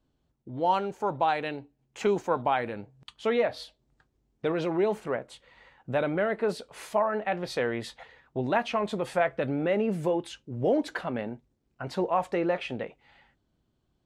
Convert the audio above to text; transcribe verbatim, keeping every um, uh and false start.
One for Biden, two for Biden. So yes, there is a real threat that America's foreign adversaries will latch on to the fact that many votes won't come in until after Election Day.